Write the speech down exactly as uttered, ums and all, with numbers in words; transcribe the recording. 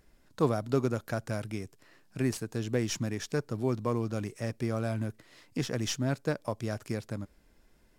Tovább dagad a Qatar Gate. Részletes beismerést tett a volt baloldali é pé alelnök, és elismerte, apját kérte meg.